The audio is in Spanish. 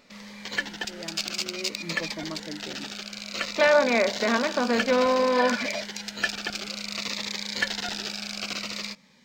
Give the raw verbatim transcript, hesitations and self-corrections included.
que amplíe un poco más el tema. Claro, Nieves, déjame entonces yo